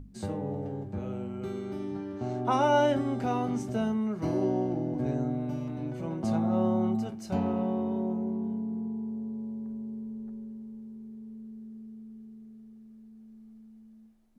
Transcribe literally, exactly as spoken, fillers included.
I am constant roving from town to town.